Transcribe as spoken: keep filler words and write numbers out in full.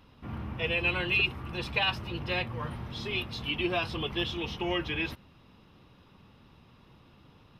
And then underneath this casting deck or seats, you do have some additional storage. It is